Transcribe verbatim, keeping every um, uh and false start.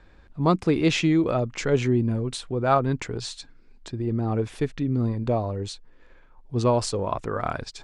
A monthly issue of Treasury notes without interest to the amount of fifty million dollars was also authorized.